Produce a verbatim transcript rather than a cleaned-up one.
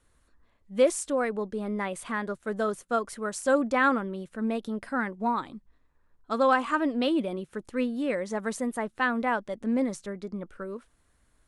This story will be a nice handle for those folks who are so down on me for making currant wine, although I haven't made any for three years ever since I found out that the minister didn't approve.